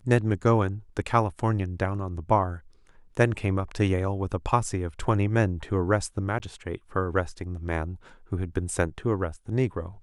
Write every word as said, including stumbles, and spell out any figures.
Ned McGowan, the Californian down on the bar, then came up to Yale with a posse of twenty men to arrest the magistrate for arresting the man who had been sent to arrest the Negro.